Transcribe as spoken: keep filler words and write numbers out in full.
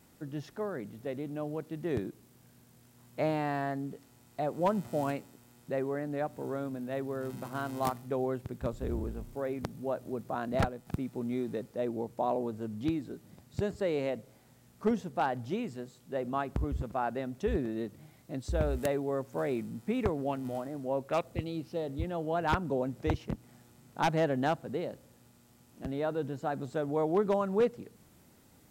were discouraged. They didn't know what to do. And at one point, they were in the upper room and they were behind locked doors because they was afraid what would find out if people knew that they were followers of Jesus. Since they had crucified Jesus, they might crucify them too. And so they were afraid. Peter one morning woke up and he said, you know what, I'm going fishing. I've had enough of this. And the other disciples said, well, we're going with you.